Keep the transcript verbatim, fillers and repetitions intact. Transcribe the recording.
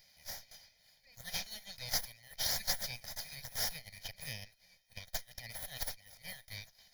released on March sixteenth, two thousand seven in Japan, and October twenty-first in North America,